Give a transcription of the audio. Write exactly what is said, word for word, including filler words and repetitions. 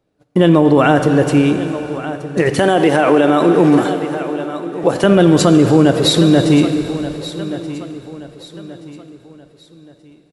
من الموضوعات التي اعتنى بها علماء الأمة واهتم المصنفون في السنة